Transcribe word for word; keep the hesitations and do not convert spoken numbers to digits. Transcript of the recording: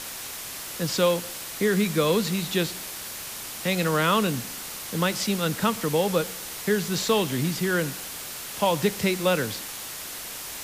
And so here he goes. He's just hanging around, and it might seem uncomfortable, but here's the soldier. He's hearing Paul dictate letters.